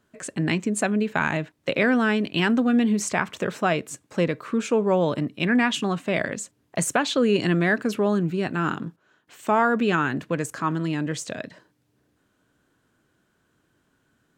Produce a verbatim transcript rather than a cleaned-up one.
In nineteen seventy-five, the airline and the women who staffed their flights played a crucial role in international affairs, especially in America's role in Vietnam, far beyond what is commonly understood.